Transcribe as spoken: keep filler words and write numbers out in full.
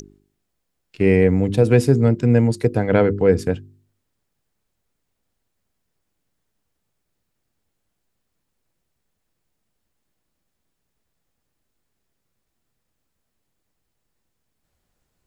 que muchas veces no entendemos qué tan grave puede ser.